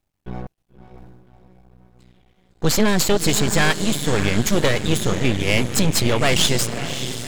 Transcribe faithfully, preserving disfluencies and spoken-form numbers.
古希腊修辞学家伊索原著的《伊索寓言》近期由外事